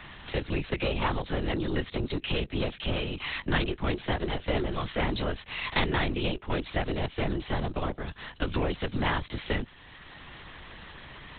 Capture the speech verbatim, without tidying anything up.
This is Lisa Gay Hamilton, and you're listening to K P F K ninety point seven F M in Los Angeles and ninety-eight point seven F M in Santa Barbara, the voice of mass dissent.